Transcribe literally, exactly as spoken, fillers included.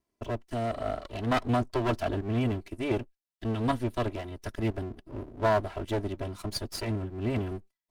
جربتها يعني ما ما طولت على الميلينيوم كثير، إنه ما في فرق يعني تقريبا واضح وجذري بين الخمسة وتسعين والميلينيوم،